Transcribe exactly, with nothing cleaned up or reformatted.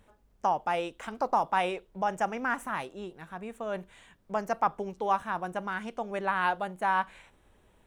ต่อไปครั้งต่อๆไปบอลจะไม่มาสายอีกนะคะพี่เฟิร์นบอลจะปรับปรุงตัวค่ะบอลจะมาให้ตรงเวลาบอลจะ